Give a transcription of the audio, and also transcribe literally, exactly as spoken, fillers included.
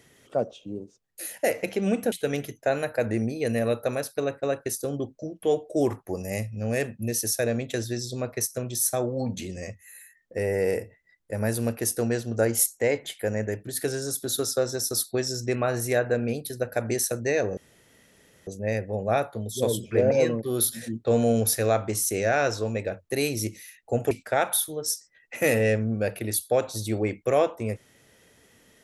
É, é que muitas também que tá na academia, né, ela tá mais pela aquela questão do culto ao corpo, né? Não é necessariamente às vezes uma questão de saúde, né? É, é mais uma questão mesmo da estética, né? Daí por isso que às vezes as pessoas fazem essas coisas demasiadamente da cabeça delas, né? Vão lá, tomam só Exageram. suplementos, tomam, sei lá, B C A As, ômega três e compram cápsulas, é, aqueles potes de whey protein,